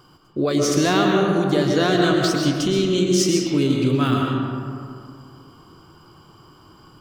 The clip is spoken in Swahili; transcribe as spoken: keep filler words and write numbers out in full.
Waislamu hujazana msikitini siku ya Ijumaa.